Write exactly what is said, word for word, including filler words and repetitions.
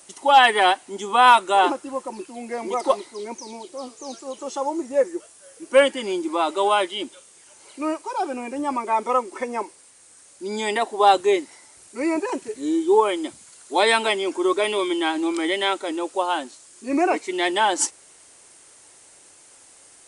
Itwara njubaga. Matiboka mutunge mbaka mutunge mpumu to to to shabo mugevyo. Mpente ni njubaga waji. No kora bino ende nyama ngambera gukanyama. Ninyenda kubagenda. No yendente? Eh yonya. Wayanga ni nkuroga no mina no melena nka no kwa hanzi. Nimera kinanasi.